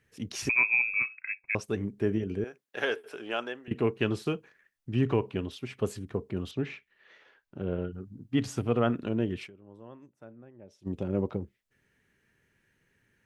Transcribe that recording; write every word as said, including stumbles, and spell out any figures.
İkisi aslında Hint'te değildi. Evet, dünyanın en büyük okyanusu Büyük Okyanus'muş, Pasifik Okyanus'muş. Ee, bir sıfır ben öne geçiyorum. O zaman senden gelsin bir tane bakalım.